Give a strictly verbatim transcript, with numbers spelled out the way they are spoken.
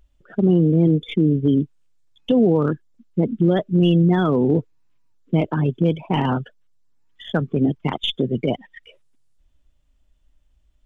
coming into the store that let me know that I did have something attached to the desk.